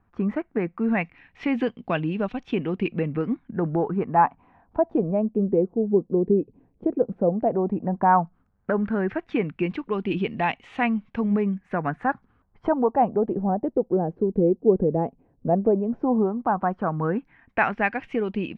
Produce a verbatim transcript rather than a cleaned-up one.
chính sách về quy hoạch, xây dựng, quản lý và phát triển đô thị bền vững, đồng bộ hiện đại, phát triển nhanh kinh tế khu vực đô thị, chất lượng sống tại đô thị nâng cao, đồng thời phát triển kiến trúc đô thị hiện đại, xanh, thông minh, giàu bản sắc. Trong bối cảnh đô thị hóa tiếp tục là xu thế của thời đại, gắn với những xu hướng và vai trò mới, tạo ra các siêu đô thị